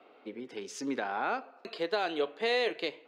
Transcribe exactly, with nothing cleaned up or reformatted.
립이 돼 있습니다. 계단 옆에 이렇게